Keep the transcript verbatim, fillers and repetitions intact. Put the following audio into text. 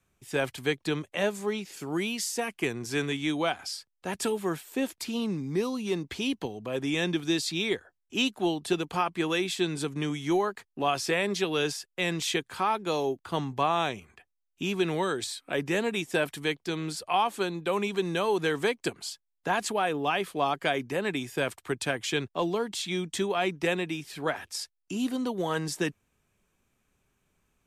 theft victim every three seconds in the U S That's over fifteen million people by the end of this year, equal to the populations of New York, Los Angeles, and Chicago combined. Even worse, identity theft victims often don't even know they're victims. That's why LifeLock Identity Theft Protection alerts you to identity threats, even the ones that